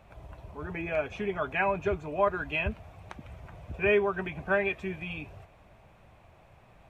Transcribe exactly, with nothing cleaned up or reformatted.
We're going to be uh, shooting our gallon jugs of water again. Today we're going to be comparing it to the